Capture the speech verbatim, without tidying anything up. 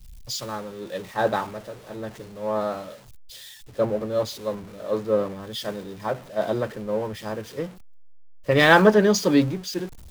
أصلا عن الإلحاد عامة، قال لك إن هو في كام أغنية أصلا، قصدي معلش عن الإلحاد، قال لك إن هو مش عارف إيه. كان يعني عامة يا اسطى بيجيب سيرة